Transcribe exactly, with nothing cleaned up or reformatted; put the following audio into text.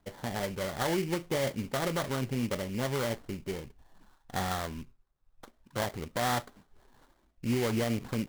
I'd uh, always looked at and thought about renting, but I never actually did. Um, back of the box, you are young Clint